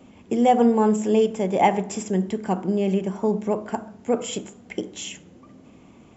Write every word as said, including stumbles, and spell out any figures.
Eleven months later, the advertisement took up nearly the whole broadsheet page.